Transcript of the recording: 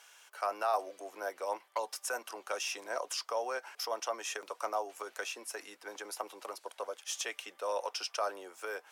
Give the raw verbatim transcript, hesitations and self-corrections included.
kanału głównego od centrum Kasiny, od szkoły. Przyłączamy się do kanału w Kasince i będziemy stamtąd transportować ścieki do oczyszczalni w